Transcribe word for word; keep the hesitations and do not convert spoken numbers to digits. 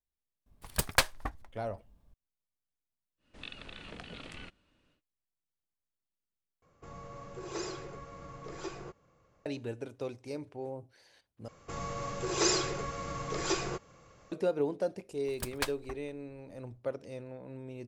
Claro. Y perder todo el tiempo. No. Última pregunta antes que, que yo me tengo que ir en, en un par en un minuto.